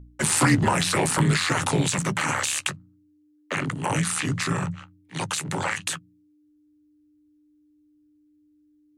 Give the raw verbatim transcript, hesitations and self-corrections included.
I freed myself from the shackles of the past, and my future looks bright.